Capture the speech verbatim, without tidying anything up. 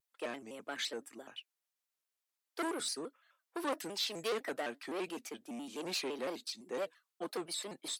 gelmeye başladılar. Doğrusu Huvat'ın şimdiye kadar köye getirdiği yeni şeyler içinde otobüsün üstü